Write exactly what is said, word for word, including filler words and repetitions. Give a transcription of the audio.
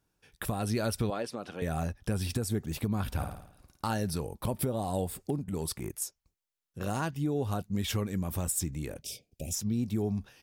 Quasi als Beweismaterial, dass ich das wirklich gemacht habe. Also, Kopfhörer auf und los geht's. Radio hat mich schon immer fasziniert. Das Medium,